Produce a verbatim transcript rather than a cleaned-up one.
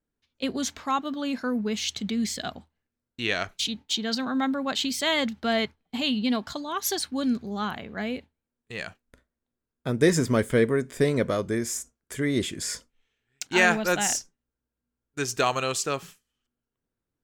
it was probably her wish to do so. Yeah. She she doesn't remember what she said, but hey, you know, Colossus wouldn't lie, right? Yeah. And this is my favorite thing about these three issues. Yeah, uh, that's that? This Domino stuff.